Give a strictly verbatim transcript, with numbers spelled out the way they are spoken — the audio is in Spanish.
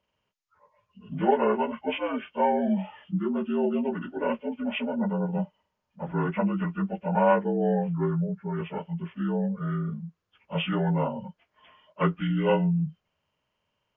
Yo, la verdad, las cosas he estado bien metido viendo películas esta última semana, la verdad. Aprovechando que el tiempo está malo, llueve mucho y hace bastante frío, eh, ha sido una actividad